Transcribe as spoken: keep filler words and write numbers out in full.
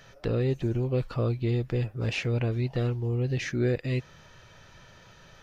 ادعای دروغ کاگب و شوروی در مورد شیوع ایدز